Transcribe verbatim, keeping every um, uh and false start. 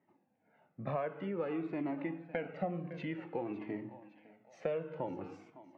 भारतीय वायुसेना के प्रथम चीफ कौन थे? Sir Thomas.